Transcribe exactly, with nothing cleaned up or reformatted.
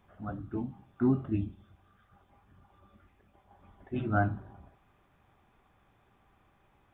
one two two three three one